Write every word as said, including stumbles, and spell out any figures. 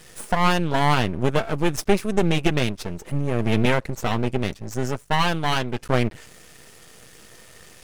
fine line, with, a, with especially with the mega mansions, and you know, the American-style mega mansions, there's a fine line between